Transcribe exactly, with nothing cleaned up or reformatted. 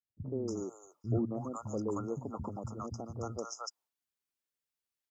que uno en el colegio como que no tiene tanto esas